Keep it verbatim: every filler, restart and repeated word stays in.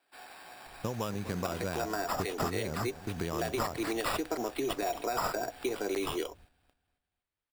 No money can buy that, which to him is beyond the price. La discriminació per motius de raça i religió.